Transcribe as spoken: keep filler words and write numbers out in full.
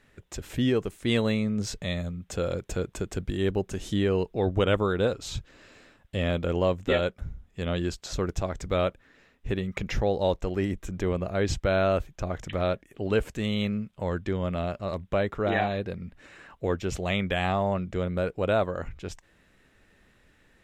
to feel the feelings and to, to, to, to be able to heal or whatever it is. And I love that, yeah. you know, you sort of talked about hitting Control Alt Delete and doing the ice bath. You talked about lifting or doing a, a bike ride yeah. and or just laying down, doing whatever. Just